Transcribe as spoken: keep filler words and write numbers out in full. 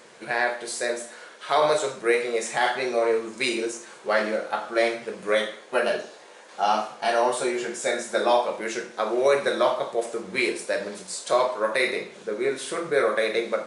You have to sense how much of braking is happening on your wheels while you are applying the brake pedal. Uh, and also you should sense the lockup. You should avoid the lockup of the wheels. That means stop rotating. The wheels should be rotating, but